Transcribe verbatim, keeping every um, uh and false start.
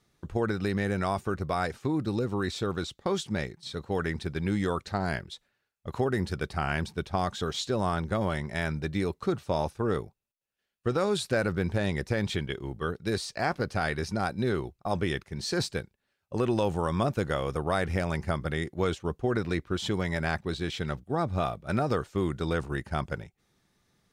reportedly made an offer to buy food delivery service Postmates, according to the New York Times. According to the Times, the talks are still ongoing and the deal could fall through. For those that have been paying attention to Uber, this appetite is not new, albeit consistent. A little over a month ago, the ride-hailing company was reportedly pursuing an acquisition of Grubhub, another food delivery company.